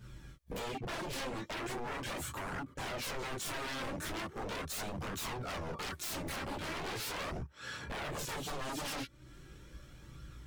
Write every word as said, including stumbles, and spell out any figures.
Die Banking und Vodafone haben schon seit zwei Jahren knapp unter zehn Prozent Abo-Aktienkapital verloren.